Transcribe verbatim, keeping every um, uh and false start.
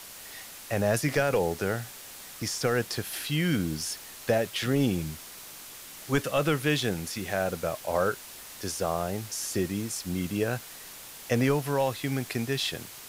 And as he got older, he started to fuse that dream with other visions he had about art, design, cities, media, and the overall human condition.